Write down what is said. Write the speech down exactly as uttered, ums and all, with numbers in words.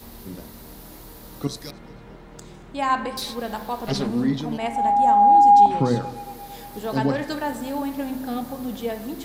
E a abertura da Copa do Mundo começa daqui a onze dias. Os jogadores do Brasil entram em campo no dia vinte